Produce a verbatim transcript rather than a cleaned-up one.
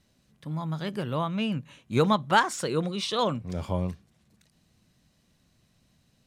אתה אומר, רגע, לא אמין. יום הבאס, היום ראשון. נכון.